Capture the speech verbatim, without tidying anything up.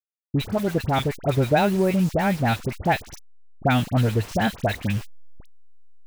we covered the topic of evaluating diagnostic texts, found under the Stats section.